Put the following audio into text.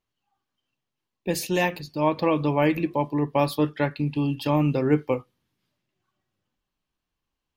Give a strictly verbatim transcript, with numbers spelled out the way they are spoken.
Peslyak is the author of the widely popular password cracking tool John the Ripper.